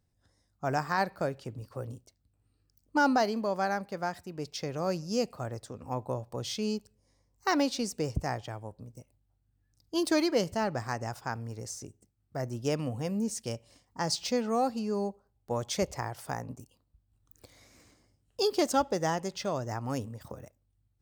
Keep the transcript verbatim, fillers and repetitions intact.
حالا هر کاری که میکنید. من بر این باورم که وقتی به چرایی یک کارتون آگاه باشید همه چیز بهتر جواب میده. اینطوری بهتر به هدف هم میرسید و دیگه مهم نیست که از چه راهی و با چه ترفندی. این کتاب به درد چه آدمایی میخوره؟